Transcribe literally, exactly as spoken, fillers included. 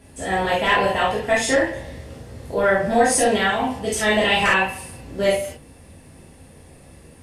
uh, like that without the pressure, or more so now, the time that I have with